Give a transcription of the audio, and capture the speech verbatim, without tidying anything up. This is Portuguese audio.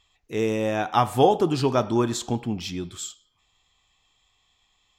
é, a volta dos jogadores contundidos.